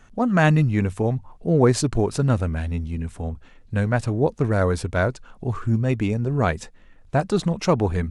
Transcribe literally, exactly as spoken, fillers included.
One man in uniform always supports another man in uniform, no matter what the row is about or who may be in the right. That does not trouble him.